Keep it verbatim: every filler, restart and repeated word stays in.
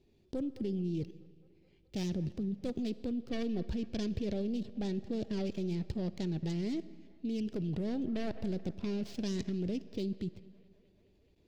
ពន្ធគ្រឿងញៀនការរំពឹងទុកនៃពន្ធគយ ยี่สิบห้าเปอร์เซ็นต์ នេះបានធ្វើឲ្យអាជ្ញាធរកាណាដាមានគម្រោងដកផលិតផលស្រាអាមេរិកចេញពី